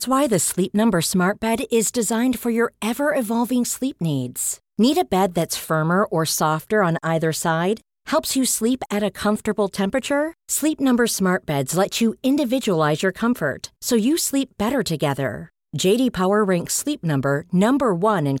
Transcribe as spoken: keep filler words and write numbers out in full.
That's why the Sleep Number Smart Bed is designed for your ever-evolving sleep needs. Need a bed that's firmer or softer on either side? Helps you sleep at a comfortable temperature? Sleep Number Smart Beds let you individualize your comfort, so you sleep better together. J D Power ranks Sleep Number number one in